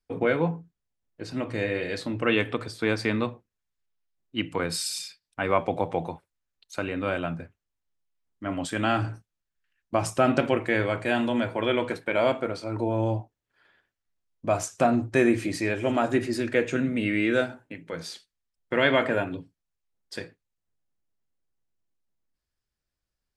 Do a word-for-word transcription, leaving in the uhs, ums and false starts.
juego. Eso es lo que es un proyecto que estoy haciendo y pues ahí va poco a poco, saliendo adelante. Me emociona bastante porque va quedando mejor de lo que esperaba, pero es algo bastante difícil. Es lo más difícil que he hecho en mi vida y pues, pero ahí va quedando. Sí.